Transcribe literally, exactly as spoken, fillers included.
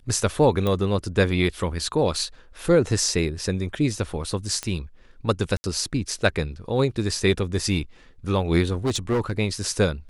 Mister Fogg, in order not to deviate from his course, furled his sails and increased the force of the steam, but the vessel's speed slackened owing to the state of the sea, the long waves of which broke against the stern.